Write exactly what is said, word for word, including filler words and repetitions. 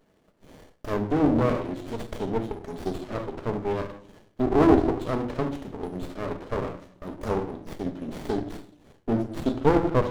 And Bill Nye is just terrific as this hypochondriac who always looks uncomfortable in his high collar and elegant three-piece suits, with superb